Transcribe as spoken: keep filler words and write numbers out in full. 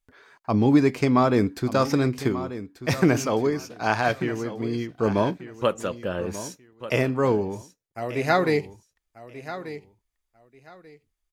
a movie that came out in two thousand two. And as always, I have here with me Ramon. What's up, guys? And Ro. Howdy, howdy. Howdy, howdy. Howdy, howdy.